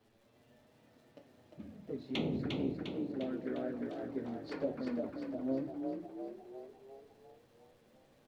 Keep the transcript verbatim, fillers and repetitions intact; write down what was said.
Is using these, these larger items are getting stuck in the home.